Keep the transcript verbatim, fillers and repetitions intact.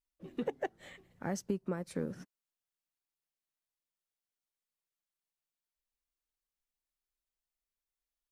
I speak my truth.